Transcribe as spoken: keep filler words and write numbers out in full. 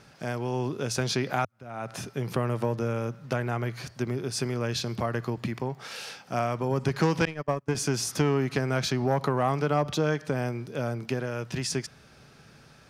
And we'll essentially add that in front of all the dynamic simulation particle people. Uh, but what the cool thing about this is too, you can actually walk around an object and, and get a three sixty